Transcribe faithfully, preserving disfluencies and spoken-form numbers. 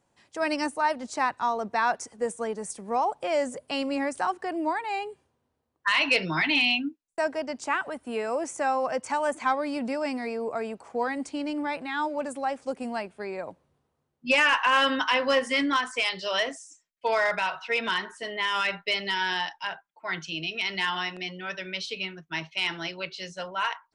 Joining us live to chat all about this latest role is Amy herself. Good morning. Hi, good morning. So good to chat with you. So uh, tell us, how are you doing? Are you are you quarantining right now? What is life looking like for you? Yeah, um, I was in Los Angeles for about three months, and now I've been uh, uh, quarantining, and now I'm in northern Michigan with my family, which is a lot